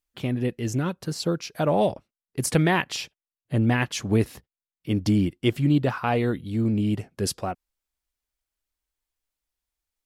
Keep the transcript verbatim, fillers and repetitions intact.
candidate is not to search at all. It's to match and match with Indeed. If you need to hire, you need this platform.